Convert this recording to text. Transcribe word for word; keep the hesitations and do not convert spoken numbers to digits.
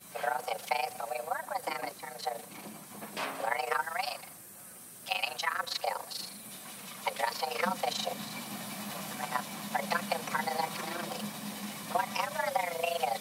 growth in faith, but we work with them in terms of learning how to read, gaining job skills, addressing health issues, being a productive part of their community. Whatever their need is,